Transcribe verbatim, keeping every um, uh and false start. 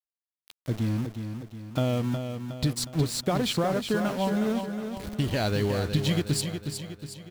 Again, again, again. Um, um did was Scottish Rite up there not long ago? Yeah, they were. Did you get this? You get this? You get this?